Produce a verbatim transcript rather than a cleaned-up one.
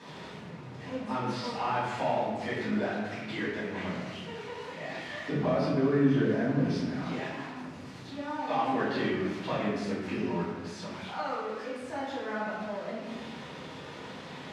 I'm, I fall victim to that gear thing. Yeah. The possibilities are endless now. Yeah. Software too, plugins like good lord, so much. Oh, it's such a rabbit hole. And